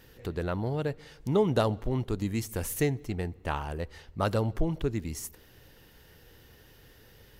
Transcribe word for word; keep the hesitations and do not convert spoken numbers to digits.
dell'amore non da un punto di vista sentimentale, ma da un punto di vista